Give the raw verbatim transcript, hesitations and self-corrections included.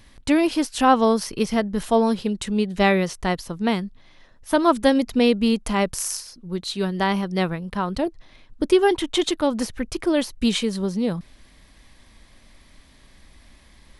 During his travels, it had befallen him to meet various types of men. Some of them it may be types which you and I have never encountered, but even to Chichikov this particular species was new.